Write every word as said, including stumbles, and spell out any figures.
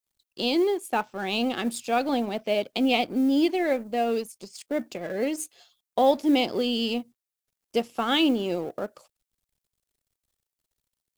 in suffering, I'm struggling with it, and yet neither of those descriptors ultimately define you or